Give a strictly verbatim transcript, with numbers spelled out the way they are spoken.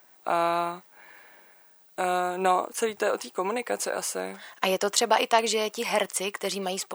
A Uh, no, co víte o té komunikaci asi. A je to třeba i tak, že ti herci, kteří mají